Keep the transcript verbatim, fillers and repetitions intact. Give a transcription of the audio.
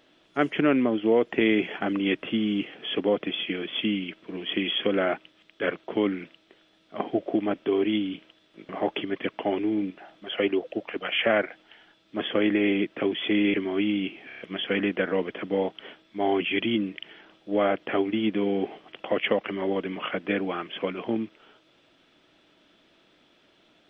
همچنان موضوعات امنیتی، ثبات سیاسی، پروسه صلح در کل، حکومتداری، حاکمیت قانون، مسائل حقوق بشر، مسائل توسعه اجتماعی، مسائل در رابطه با مهاجرین و تولید و قاچاق مواد مخدر و امثال هم